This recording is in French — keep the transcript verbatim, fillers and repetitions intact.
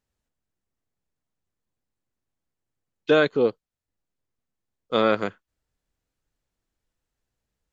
D'accord. Ouais, ouais.